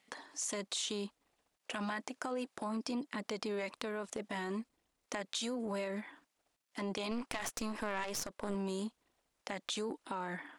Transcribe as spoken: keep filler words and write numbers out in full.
said she, dramatically pointing at the director of the band, that you were, and then casting her eyes upon me, that you are.